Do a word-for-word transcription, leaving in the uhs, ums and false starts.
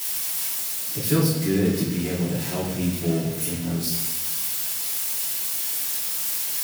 It feels good to be able to help people in those